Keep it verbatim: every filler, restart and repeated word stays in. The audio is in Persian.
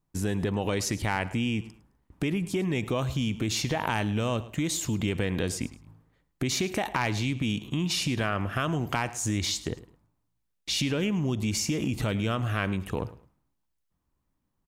زنده مقایسه کردید، برید یه نگاهی به شیر علات توی سوریه بندازید. به شکل عجیبی این شیرم همونقدر زشته. شیرای مودیسی ایتالیا هم همینطور.